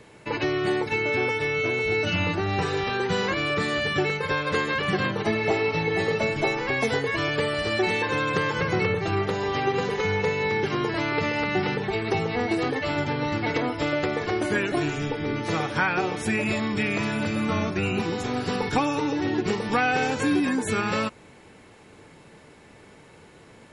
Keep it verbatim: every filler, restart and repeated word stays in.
In New Orleans, called the Rising Sun.